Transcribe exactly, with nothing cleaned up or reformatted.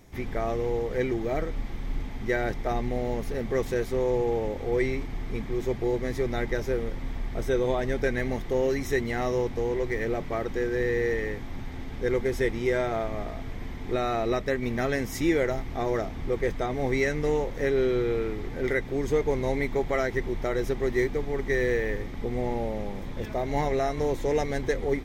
El lugar, ya estamos en proceso. Hoy incluso puedo mencionar que hace, hace dos años tenemos todo diseñado, todo lo que es la parte de, de lo que sería la, la terminal en sí, ¿verdad? Ahora, lo que estamos viendo, el, el recurso económico para ejecutar ese proyecto, porque como estamos hablando solamente hoy